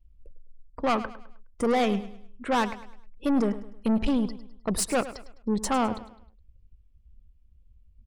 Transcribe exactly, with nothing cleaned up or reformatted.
clog, delay, drag, hinder, impede, obstruct, retard.